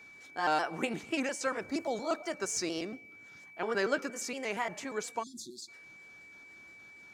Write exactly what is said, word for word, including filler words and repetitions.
Uh, we need a servant. People looked at the scene, and when they looked at the scene, they had two responses.